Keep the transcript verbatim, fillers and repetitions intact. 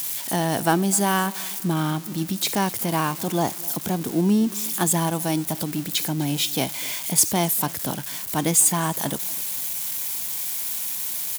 Vamiza má bíbíčka, která tohle opravdu umí a zároveň tato bíbíčka má ještě S P F faktor padesát a do